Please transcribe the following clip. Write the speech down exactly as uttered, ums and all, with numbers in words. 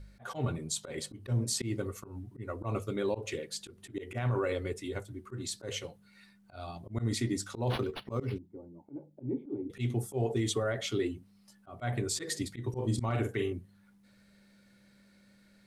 common in space. We don't see them from, you know, run-of-the-mill objects. To, to be a gamma ray emitter, you have to be pretty special. Um, and when we see these colossal explosions going off, and initially people thought these were actually, uh, back in the sixties, people thought these might have been